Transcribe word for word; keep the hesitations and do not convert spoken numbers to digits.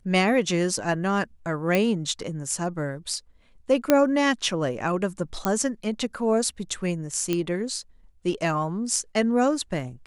Marriages are not arranged in the suburbs. They grow naturally out of the pleasant intercourse between the cedars, the elms, and Rosebank.